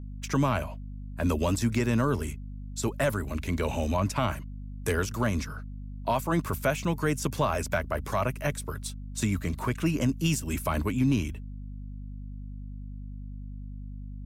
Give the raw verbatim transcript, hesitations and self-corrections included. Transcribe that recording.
extra mile, and the ones who get in early so everyone can go home on time. There's Grainger, offering professional-grade supplies backed by product experts so you can quickly and easily find what you need.